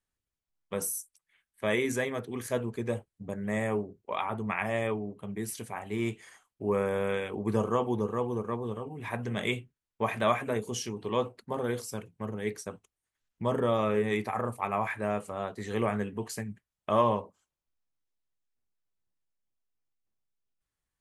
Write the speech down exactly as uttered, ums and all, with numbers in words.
بس فايه زي ما تقول خده كده بناه وقعدوا معاه وكان بيصرف عليه و... وبيدربه دربه دربه دربه لحد ما ايه، واحدة واحدة يخش بطولات، مرة يخسر مرة يكسب، مرة يتعرف على واحدة فتشغله عن البوكسنج. اه